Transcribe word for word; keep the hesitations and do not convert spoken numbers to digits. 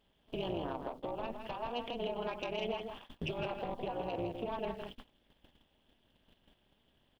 y en nada. Todas, cada vez que llega una querella, yo la copio a los gerenciales